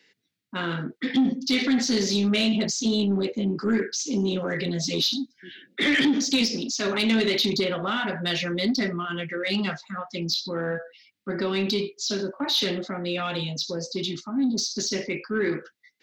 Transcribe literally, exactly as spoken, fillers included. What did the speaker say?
um, differences you may have seen within groups in the organization. Excuse me. So I know that you did a lot of measurement and monitoring of how things were, were going to. So the question from the audience was, did you find a specific group